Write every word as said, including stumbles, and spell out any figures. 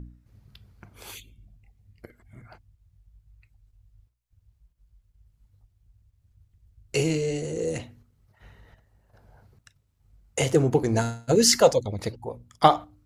ええ。え、でも僕、ナウシカとかも結構あ